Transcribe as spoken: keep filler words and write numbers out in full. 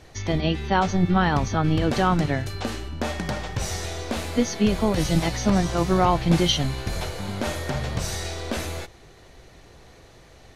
than eight thousand miles on the odometer. This vehicle is in excellent overall condition.